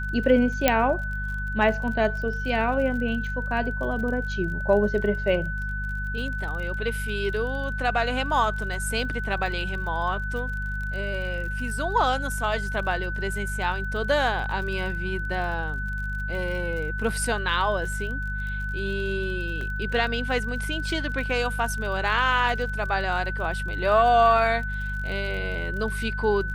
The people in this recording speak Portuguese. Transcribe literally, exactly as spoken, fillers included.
e presencial, mais contato social e ambiente focado e colaborativo. Qual você prefere? Então, eu prefiro trabalho remoto, né? Sempre trabalhei remoto. É, fiz um ano só de trabalho presencial em toda a minha vida é, profissional, assim. E, e pra mim faz muito sentido, porque aí eu faço meu horário, trabalho a hora que eu acho melhor, é, não fico